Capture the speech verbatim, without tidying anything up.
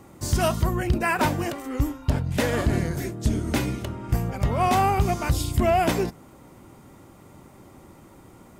Suffering that I went through, I carried victory, and all of my struggles.